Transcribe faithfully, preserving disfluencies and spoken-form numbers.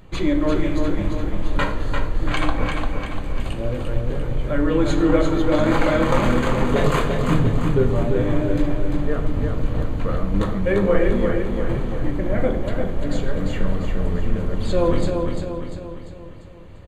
I really screwed up this guy. Yeah, yeah. Anyway, anyway, anyway, you can have it. Thanks, Jack. So, so, so, so.